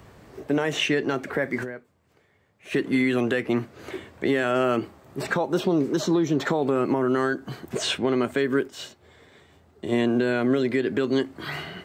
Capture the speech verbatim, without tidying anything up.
The nice shit, not the crappy crap. Shit you use on decking. But yeah, uh, it's called, this one, this solution's called uh, Modern Art. It's one of my favorites. And uh, I'm really good at building it.